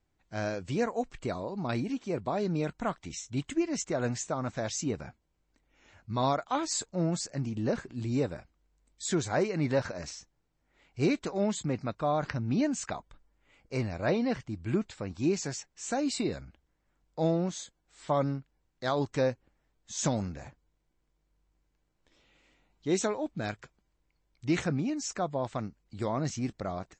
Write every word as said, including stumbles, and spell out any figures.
uh, weer optel, maar hierdie keer baie meer prakties. Die tweede stelling staan in vers sewe. Maar as ons in die lig lewe, soos hy in die lig is, het ons met mekaar gemeenskap en reinig die bloed van Jesus, sy seun, ons van elke sonde. Jy sal opmerk, die gemeenskap waarvan Johannes hier praat,